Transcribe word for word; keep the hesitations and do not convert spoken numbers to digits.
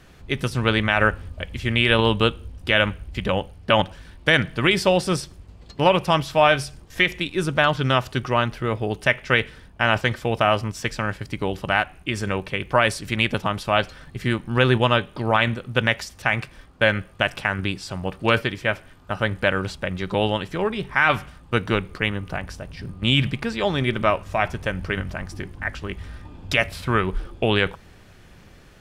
It doesn't really matter. If you need a little bit, get them. If you don't, don't. Then, the resources. A lot of times fives. fifty is about enough to grind through a whole tech tree. And I think four thousand six hundred fifty gold for that is an okay price if you need the times fives. If you really want to grind the next tank, then that can be somewhat worth it if you have nothing better to spend your gold on. If you already have the good premium tanks that you need, because you only need about five to ten premium tanks to actually get through all your